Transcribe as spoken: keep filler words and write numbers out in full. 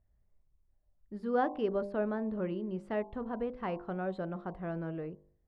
যোৱা কেইবছৰমান ধৰি নিস্বাৰ্থভাৱে ঠাইখনৰ জনসাধাৰণলৈ